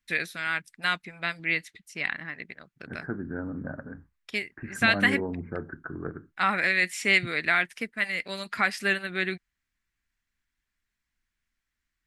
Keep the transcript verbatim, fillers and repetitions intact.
süre sonra artık ne yapayım ben Brad Pitt'i yani hani bir E noktada. tabii canım yani. Ki zaten Pişmaniye hep olmuş artık kızları. abi evet şey böyle artık hep hani onun kaşlarını böyle